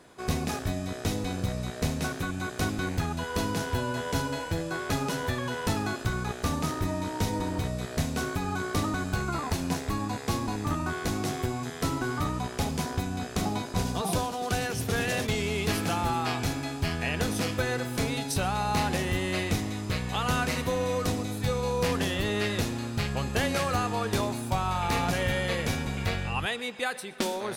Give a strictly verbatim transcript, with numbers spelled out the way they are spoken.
Mi piaci così.